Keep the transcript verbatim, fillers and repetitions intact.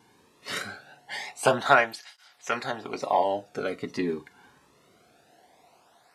sometimes, sometimes it was all that I could do.